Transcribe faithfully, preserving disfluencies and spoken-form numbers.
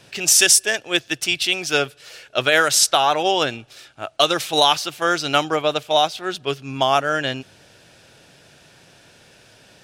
consistent with the teachings of, of Aristotle and uh, other philosophers, a number of other philosophers, both modern and